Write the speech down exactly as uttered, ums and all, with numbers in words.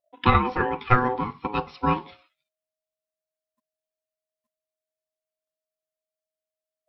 Guys on the calendar for next week.